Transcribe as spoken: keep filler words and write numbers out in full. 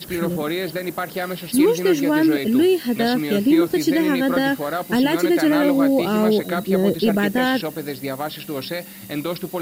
πληροφορίες δεν υπάρχει άμεσος κίνδυνος για τη ζωή του. Να σημειωθεί ότι δεν είναι η πρώτη φορά που σημειώνεται ανάλογο ατύχημα σε κάποια από τις αρκετές ισόπεδες διαβάσεις του ΟΣΕ εντός του